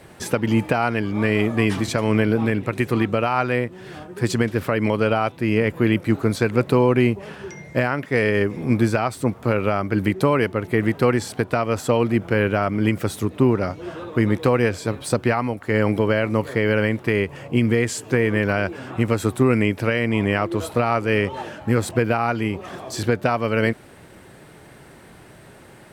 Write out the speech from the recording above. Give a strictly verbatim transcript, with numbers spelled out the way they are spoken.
Stabilità nel, nei, nei, diciamo, nel, nel Partito Liberale, specialmente fra i moderati e quelli più conservatori. È anche un disastro per, uh, per Vittoria, perché Vittoria si aspettava soldi per um, l'infrastruttura. Qui in Vittoria sappiamo che è un governo che veramente investe nella infrastruttura, nei treni, nelle autostrade, negli ospedali. Si aspettava veramente